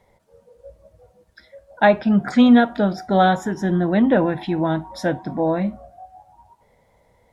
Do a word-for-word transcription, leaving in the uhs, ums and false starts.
"I can clean up those glasses in the window if you want," said the boy.